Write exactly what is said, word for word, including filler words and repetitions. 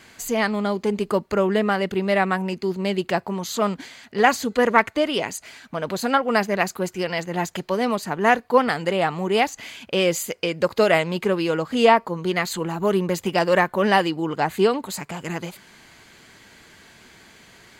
sean un auténtico problema de primera magnitud médica como son las superbacterias? Bueno, pues son algunas de las cuestiones de las que podemos hablar con Andrea Murias. Es eh, doctora en microbiología, combina su labor investigadora con la divulgación, cosa que agradece.